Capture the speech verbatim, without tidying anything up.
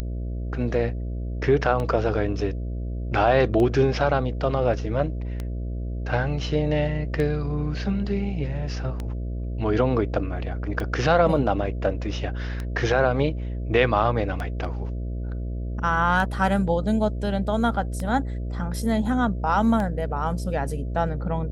근데 그 다음 가사가 이제 나의 모든 사람이 떠나가지만 당신의 그 웃음 뒤에서 뭐 이런 거 있단 말이야. 그러니까 그 사람은 네. 남아있다는 뜻이야. 그 사람이 내 마음에 남아있다고. 아, 다른 모든 것들은 떠나갔지만 당신을 향한 마음만은 내 마음속에 아직 있다는 그런